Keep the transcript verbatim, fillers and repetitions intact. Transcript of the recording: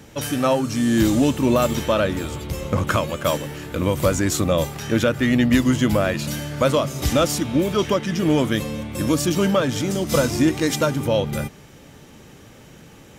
Ao final de O Outro Lado do Paraíso. Oh, calma, calma. Eu não vou fazer isso, não. Eu já tenho inimigos demais. Mas, ó, na segunda eu tô aqui de novo, hein? E vocês não imaginam o prazer que é estar de volta.